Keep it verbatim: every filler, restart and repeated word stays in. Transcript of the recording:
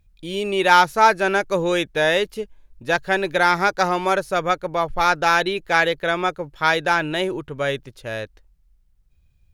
ई निराशाजनक होइत अछि जखन ग्राहक हमर सभक वफादारी कार्यक्रमक फायदा नहि उठबैत छथि।